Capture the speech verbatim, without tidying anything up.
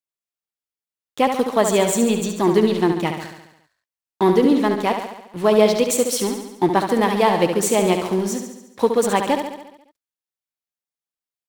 quatre croisières inédites en deux mille vingt-quatre. En deux mille vingt-quatre, Voyage d'exception, en partenariat avec Oceania Cruises, proposera quatre